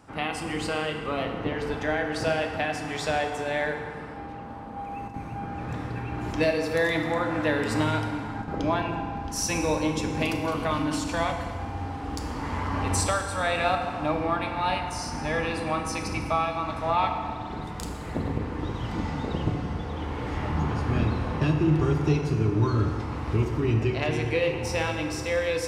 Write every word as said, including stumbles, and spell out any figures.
passenger side, but there's the driver's side, passenger side's there. That is very important. There is not one single inch of paintwork on this truck. It starts right up, no warning lights. There it is, one sixty-five on the clock. Happy birthday to the worm. North Korean dictator. It has a good sounding stereo